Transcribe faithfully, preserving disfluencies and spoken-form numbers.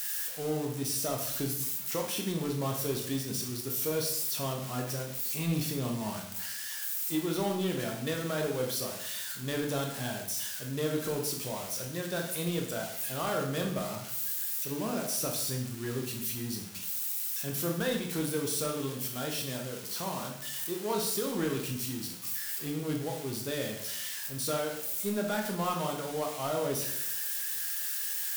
all of this stuff, because dropshipping was my first business. It was the first time I'd done anything online. It was all new to me. I'd never made a website. I'd never done ads. I'd never called suppliers. I'd never done any of that. And I remember that a lot of that stuff seemed really confusing. And for me, because there was so little information out there at the time, it was still really confusing, even with what was there. And so in the back of my mind, I always